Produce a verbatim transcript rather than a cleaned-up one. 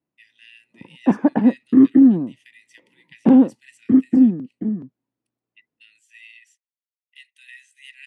Y hablan de eso, de notar una diferencia porque casi no les presta atención. Entonces, entonces dieron